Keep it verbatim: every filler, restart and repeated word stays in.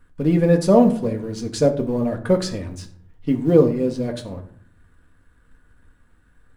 but even its own flavor is acceptable in our cook's hands. He really is excellent.